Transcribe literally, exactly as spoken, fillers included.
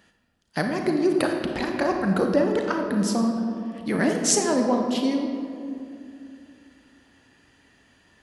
I reckon you've got to pack up and go down to Arkansas. Your Aunt Sally wants you.